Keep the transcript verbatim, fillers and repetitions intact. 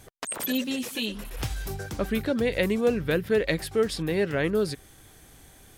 B B C. Africa में animal welfare experts ने rhinos